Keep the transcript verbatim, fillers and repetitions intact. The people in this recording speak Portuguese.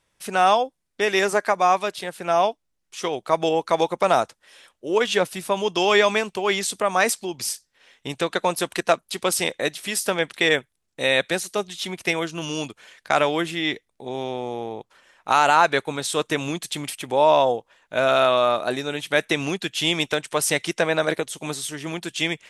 Final, beleza, acabava, tinha final, show, acabou, acabou o campeonato. Hoje a FIFA mudou e aumentou isso para mais clubes. Então o que aconteceu? Porque tá, tipo assim, é difícil também, porque é, pensa o tanto de time que tem hoje no mundo. Cara, hoje o, a Arábia começou a ter muito time de futebol, ah, ali no Oriente Médio tem muito time, então, tipo assim, aqui também na América do Sul começou a surgir muito time.